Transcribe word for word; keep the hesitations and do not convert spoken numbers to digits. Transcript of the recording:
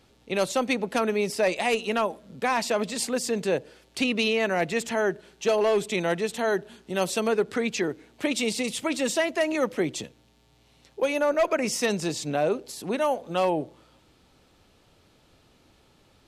You know, some people come to me and say, hey, you know, gosh, I was just listening to T B N, or I just heard Joel Osteen, or I just heard, you know, some other preacher preaching. He's preaching the same thing you were preaching. Well, you know, nobody sends us notes. We don't know